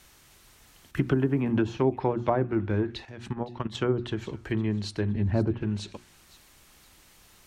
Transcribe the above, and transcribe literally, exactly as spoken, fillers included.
People living in the so-called Bible Belt have more conservative opinions than inhabitants